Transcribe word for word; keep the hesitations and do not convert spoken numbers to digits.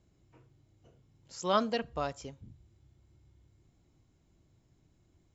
сландер пати